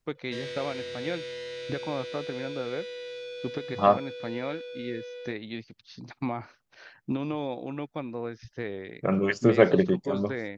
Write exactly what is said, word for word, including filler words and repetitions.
supe que ya estaba en español. Ya cuando estaba terminando de ver, supe que estaba Ajá. en español y este, y yo dije, "Puch, no, ma". No, uno, uno cuando este Lo anduviste ve esos grupos sacrificando. de